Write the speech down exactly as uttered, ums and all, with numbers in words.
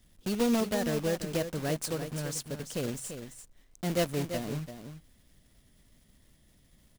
He will know better where to get the right sort of nurse for the case, and everything.